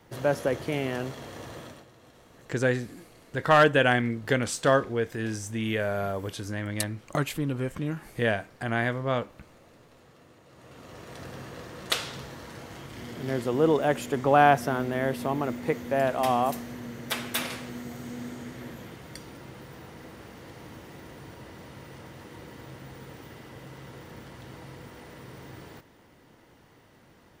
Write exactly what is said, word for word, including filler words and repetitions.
as best I can. Because I, the card that I'm gonna start with is the uh, what's his name again? Archfiend of Ifnir. Yeah, and I have about. And there's a little extra glass on there, so I'm gonna pick that off.